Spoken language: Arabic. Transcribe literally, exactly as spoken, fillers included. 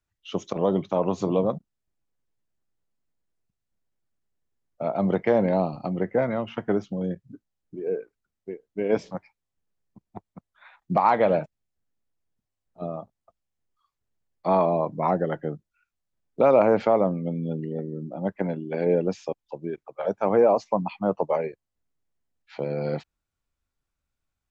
شفت الراجل بتاع الرز بلبن؟ آه، امريكاني اه امريكاني اه مش فاكر اسمه ايه. ب- ب- باسمك. بعجله. اه اه آه، بعجله كده. لا لا، هي فعلا من ال- الاماكن اللي هي لسه بطبيعة طبيعتها، وهي اصلا محميه طبيعيه. ف